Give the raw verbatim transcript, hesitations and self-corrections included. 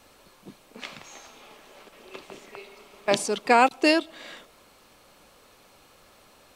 Professor Carter.